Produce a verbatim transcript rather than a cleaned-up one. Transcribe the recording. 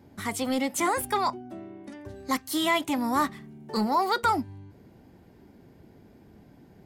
始めるチャンスかも。ラッキーアイテムは羽毛布団。